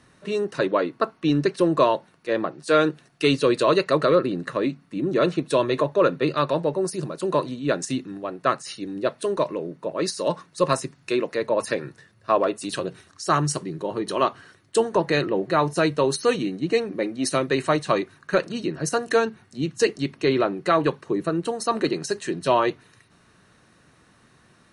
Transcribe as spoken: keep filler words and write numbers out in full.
篇題為《不變的中國》嘅文章，記敘咗一九九一年佢點樣協助美國哥倫比亞廣播公司同埋中國異議人士吳雲達潛入中國勞改所所拍攝記錄嘅過程。夏偉指出，三十年過去咗啦，中國嘅勞教制度雖然已經名義上被廢除，卻依然喺新疆以職業技能教育培訓中心嘅形式存在。